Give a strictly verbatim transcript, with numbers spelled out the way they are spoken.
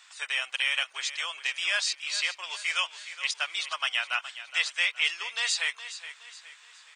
De André era cuestión de días y se ha producido esta misma mañana. Desde el lunes... Eh...